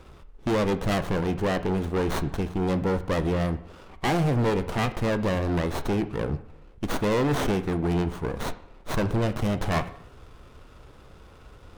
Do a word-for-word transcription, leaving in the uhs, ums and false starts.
he added confidently, dropping his voice and taking them both by the arm. I have made a cocktail down in my stateroom. It's there in the shaker waiting for us. Something I can't talk